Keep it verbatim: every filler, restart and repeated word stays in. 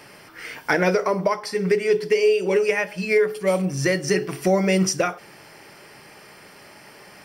Another unboxing video today. What do we have here from Z Z Performance?